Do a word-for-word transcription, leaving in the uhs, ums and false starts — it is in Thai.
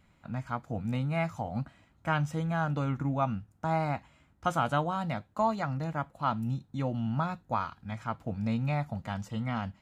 นะครับผมในแง่ของการใช้งานโดยรวมแต่ภาษา Java เนี่ยก็ยังได้รับความนิยมมากกว่านะครับผมในแง่ของการใช้งาน